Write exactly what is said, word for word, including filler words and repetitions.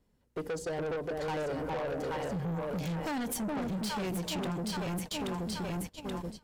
because they're a little bit tired and tired and tired. And it's important too that you don't, that you don't, that you don't, that you don't.